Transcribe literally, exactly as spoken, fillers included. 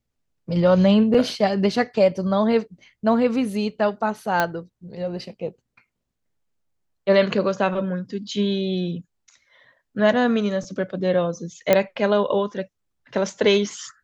Melhor nem deixar, deixa quieto, não, re- não revisita o passado. Melhor deixar quieto. Eu lembro que eu gostava muito de. Não era Meninas Superpoderosas, era aquela outra, aquelas três.